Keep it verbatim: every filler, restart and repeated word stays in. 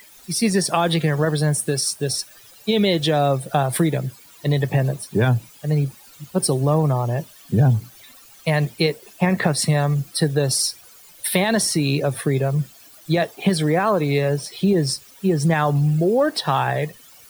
he sees this object and it represents this this image of uh, freedom and independence. Yeah. And then he, he puts a loan on it. Yeah. And it handcuffs him to this fantasy of freedom. Yet his reality is he is he is now more tied